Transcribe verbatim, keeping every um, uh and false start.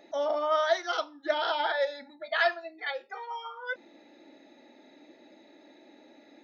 โอ้ยลำไยมึงไปได้มันยังไงก่อน